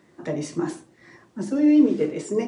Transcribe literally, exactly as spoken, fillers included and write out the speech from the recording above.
あったりします。まあ、そういう意味でですね、